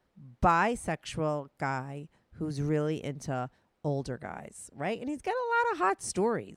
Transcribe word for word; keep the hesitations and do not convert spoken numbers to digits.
bisexual guy who's really into older guys, right? And he's got a lot of hot stories.